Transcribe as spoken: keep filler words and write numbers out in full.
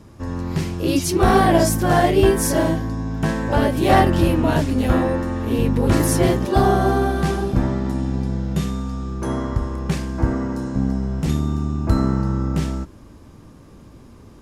И тьма растворится под ярким огнем, и будет светло.